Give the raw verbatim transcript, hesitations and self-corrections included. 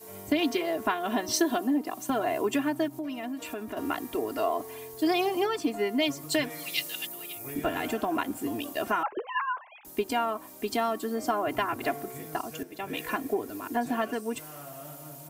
陈玉洁反而很适合那个角色哎、欸，我觉得她这部应该是圈粉蛮多的哦，就是因为因为其实那这部演的很多演员本来就都蛮知名的，反而比较比较就是稍微大家比较不知道，就比较没看过的嘛，但是她这部